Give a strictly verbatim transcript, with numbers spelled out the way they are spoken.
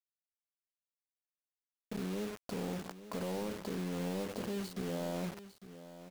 ютуб крот и его друзья